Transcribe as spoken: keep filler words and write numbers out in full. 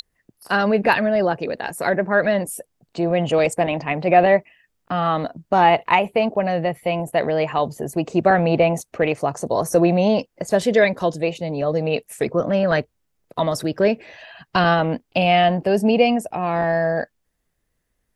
Um, we've gotten really lucky with that. So our departments do enjoy spending time together. Um, but I think one of the things that really helps is we keep our meetings pretty flexible. So we meet, especially during cultivation and yield, we meet frequently, like almost weekly. Um, and those meetings are